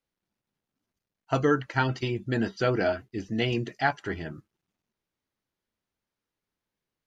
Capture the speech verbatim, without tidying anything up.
Hubbard County, Minnesota is named after him.